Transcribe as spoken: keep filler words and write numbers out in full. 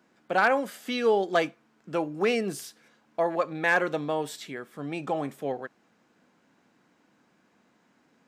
But I don't feel like the wins are what matter the most here for me going forward.